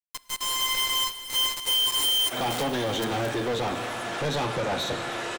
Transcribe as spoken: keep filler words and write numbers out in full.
Toni on siinä heti Vesan, Vesan perässä.